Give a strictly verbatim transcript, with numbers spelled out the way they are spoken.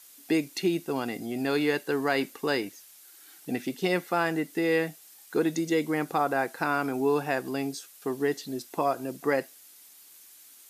big teeth on it, and you know you're at the right place. And if you can't find it there, go to D J Grandpa dot com and we'll have links for Rich and his partner Brett